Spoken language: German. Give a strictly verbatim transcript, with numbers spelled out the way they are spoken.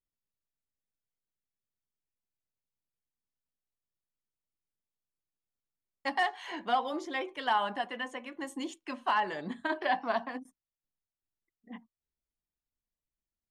Warum schlecht gelaunt? Hat dir das Ergebnis nicht gefallen? Oder was?